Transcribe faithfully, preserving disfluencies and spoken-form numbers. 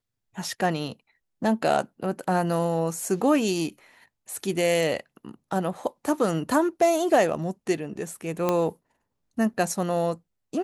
確かに。なんか、わあの、すごい好きで、あの、ほ多分短編以外は持ってるんですけど、なんかその、今